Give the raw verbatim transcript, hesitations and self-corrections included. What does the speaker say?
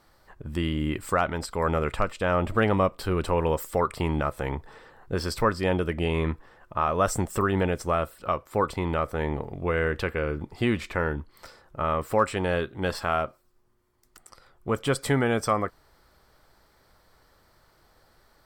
The Fratmen score another touchdown to bring them up to a total of fourteen nothing. This is towards the end of the game, uh, less than three minutes left, up fourteen nothing, where it took a huge turn. Uh, fortunate mishap. With just two minutes on the